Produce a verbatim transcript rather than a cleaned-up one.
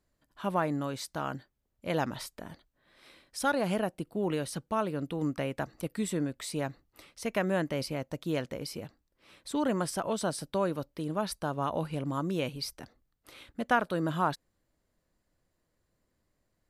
havainnoistaan, elämästään. Sarja herätti kuulijoissa paljon tunteita ja kysymyksiä, sekä myönteisiä että kielteisiä. Suurimmassa osassa toivottiin vastaavaa ohjelmaa miehistä. Me tartuimme haasteeseen.